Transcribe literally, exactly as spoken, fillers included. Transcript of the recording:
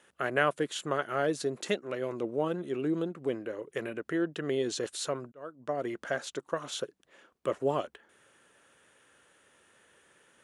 I now fixed my eyes intently on the one illumined window, and it appeared to me as if some dark body passed across it. But what?